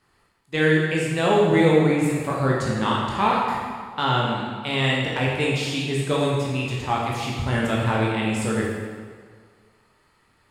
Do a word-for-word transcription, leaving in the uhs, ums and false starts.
there is no real reason for her to not talk, um, and I think she is going to need to talk if she plans on having any sort of